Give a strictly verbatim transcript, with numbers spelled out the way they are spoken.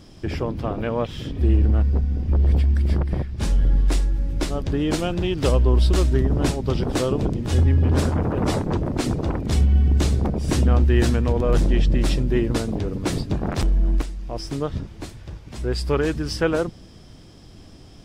beş on tane var değirmen. Küçük küçük. Bunlar değirmen değil, daha doğrusu da değirmen odacıkları mı dinlediğim bilmiyorum. Sinan değirmeni olarak geçtiği için değirmen diyorum hepsine. Aslında restore edilseler